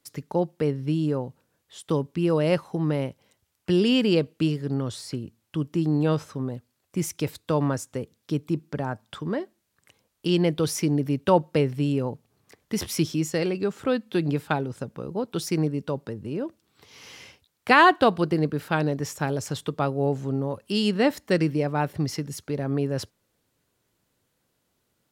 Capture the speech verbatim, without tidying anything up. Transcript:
στικό πεδίο στο οποίο έχουμε πλήρη επίγνωση του τι νιώθουμε, τι σκεφτόμαστε και τι πράττουμε. Είναι το συνειδητό πεδίο της ψυχής, έλεγε ο Φρόιντ, του εγκεφάλου θα πω εγώ, το συνειδητό πεδίο. Κάτω από την επιφάνεια της θάλασσας στο παγόβουνο ή η δεύτερη διαβάθμιση της πυραμίδας